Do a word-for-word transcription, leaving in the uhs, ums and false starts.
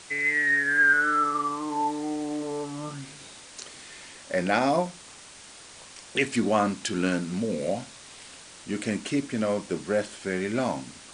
And now, if you want to learn more, you can keep, you know, the breath very long.